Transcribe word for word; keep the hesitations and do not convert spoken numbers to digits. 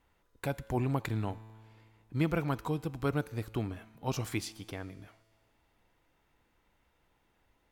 Κάτι πολύ μακρινό. Μια πραγματικότητα που πρέπει να τη δεχτούμε, όσο αφύσικη και αν είναι.